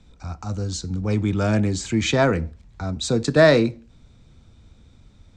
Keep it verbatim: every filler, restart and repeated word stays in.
uh, others, and the way we learn is through sharing. Um, so today,